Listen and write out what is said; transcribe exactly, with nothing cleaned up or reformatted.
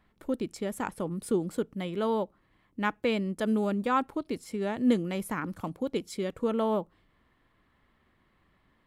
ผู้ติดเชื้อสะสมสูงสุดในโลกนับเป็นจำนวนยอดผู้ติดเชื้อหนึ่งในสามของผู้ติดเชื้อทั่วโลก